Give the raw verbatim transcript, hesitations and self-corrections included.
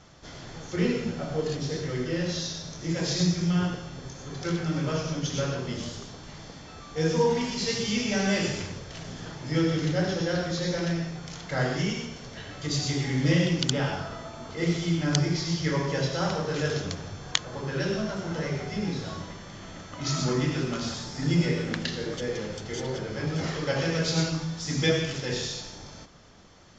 Πριν από τις εκλογές είχα σύνθημα ότι πρέπει να ανεβάσουμε ψηλά το πύχη. Εδώ ο πύχης έχει ήδη ανέβει, διότι ο Μιχάλης Βελιάτης έκανε καλή και συγκεκριμένη δουλειά. Έχει να δείξει χειροπιαστά αποτελέσματα. Αποτελέσματα που τα εκτίμησαν οι συμπολίτες μας στην ίδια εκλογική περιφέρεια και εγώ κατεβαίνω, τον κατέταξαν στην πέμπτη θέση.